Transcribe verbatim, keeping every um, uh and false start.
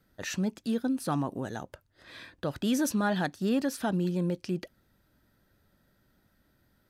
Schmidt ihren Sommerurlaub. Doch dieses Mal hat jedes Familienmitglied